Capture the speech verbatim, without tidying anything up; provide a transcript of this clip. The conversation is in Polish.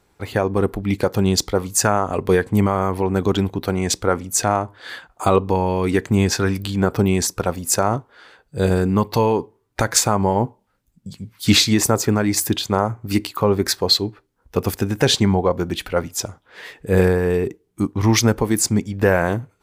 albo republika to nie jest prawica, albo jak nie ma wolnego rynku, to nie jest prawica, albo jak nie jest religijna, to nie jest prawica, no to tak samo, jeśli jest nacjonalistyczna w jakikolwiek sposób, to to wtedy też nie mogłaby być prawica. Różne, powiedzmy, idee